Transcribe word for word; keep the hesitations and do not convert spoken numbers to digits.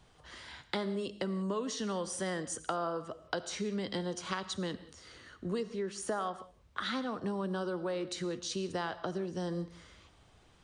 and the emotional sense of attunement and attachment with yourself. I don't know another way to achieve that other than